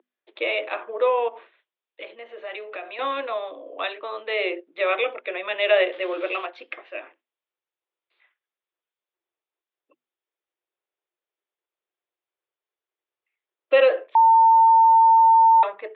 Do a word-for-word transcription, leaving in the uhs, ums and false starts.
que a juro es necesario un camión o, o algo donde llevarla porque no hay manera de, de volverla más chica, o sea, pero aunque